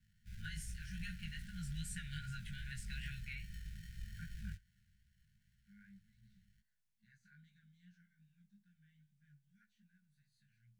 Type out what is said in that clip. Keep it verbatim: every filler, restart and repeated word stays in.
Mas eu joguei o que? Deve ter umas duas semanas a última vez que eu joguei. Ah, entendi. Essa amiga minha joga muito também Overwatch, né? Não sei se você jogou.